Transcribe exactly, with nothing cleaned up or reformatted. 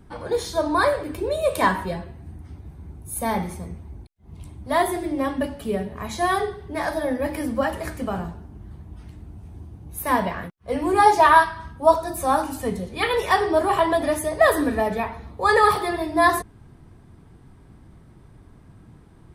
ونشرب ماي بكمية كافية. سادسا لازم ننام بكير عشان نقدر نركز بوقت الاختبارات. سابعا المراجعة وقت صلاة الفجر، يعني قبل ما نروح على المدرسة لازم نراجع، وأنا واحدة من الناس